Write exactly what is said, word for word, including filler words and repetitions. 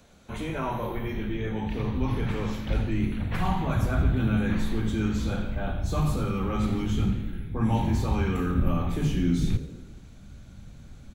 Now, but we need to be able to look at the, at the complex epigenetics, which is at, at subset of the resolution for multicellular uh, tissues.